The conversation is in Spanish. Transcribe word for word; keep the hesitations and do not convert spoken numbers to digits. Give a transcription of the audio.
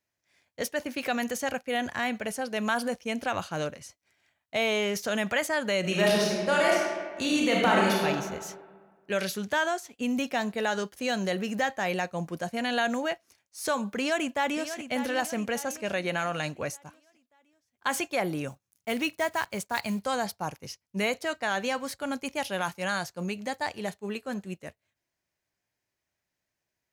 Específicamente se refieren a empresas de más de cien trabajadores. Eh, son empresas de diversos sectores y de varios países. Los resultados indican que la adopción del Big Data y la computación en la nube son prioritarios, prioritarios entre las empresas que rellenaron la encuesta. Así que al lío. El Big Data está en todas partes. De hecho, cada día busco noticias relacionadas con Big Data y las publico en Twitter.